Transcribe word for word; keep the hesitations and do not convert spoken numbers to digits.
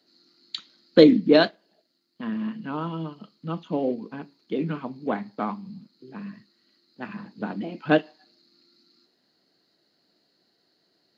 tỳ vết, à, nó nó thô á, chứ nó không hoàn toàn là là là đẹp hết.